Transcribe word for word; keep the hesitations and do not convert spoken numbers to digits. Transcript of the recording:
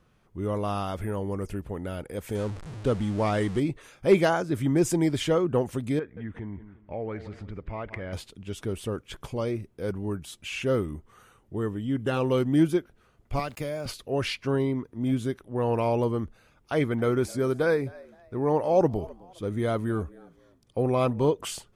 We are live here on one oh three point nine F M W Y A B. Hey guys, if you miss any of the show, don't forget you can always listen to the podcast. Just go search Clay Edwards Show. Wherever you download music, podcast, or stream music, we're on all of them. I even noticed the other day that we're on Audible. So if you have your online books,